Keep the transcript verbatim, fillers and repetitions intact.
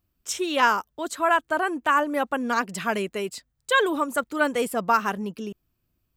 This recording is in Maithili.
छिया! ओ छौंड़ा तरण तालमे अपन नाक झाड़ैत अछि। चलू हम सब तुरन्त एहिसँ बाहर निकली।